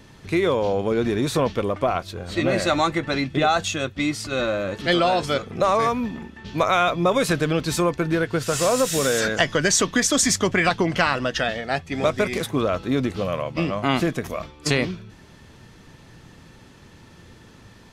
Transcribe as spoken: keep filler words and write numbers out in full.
Che io voglio dire, io sono per la pace. Sì, noi è... siamo anche per il piace, peace e love. No, ma, ma voi siete venuti solo per dire questa cosa oppure... Ecco, adesso questo si scoprirà con calma, cioè un attimo. Ma di... perché, scusate, io dico una roba, mm. no? Mm. Siete qua. Sì. Mm.